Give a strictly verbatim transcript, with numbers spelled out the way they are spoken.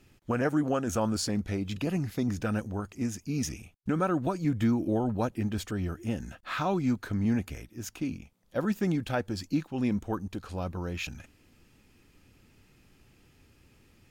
When everyone is on the same page, getting things done at work is easy. No matter what you do or what industry you're in, how you communicate is key. Everything you type is equally important to collaboration.